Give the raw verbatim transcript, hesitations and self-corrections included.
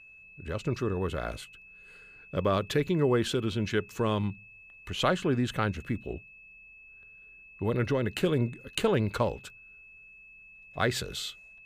Justin Trudeau was asked about taking away citizenship from precisely these kinds of people who want to join a killing, a killing cult, ISIS,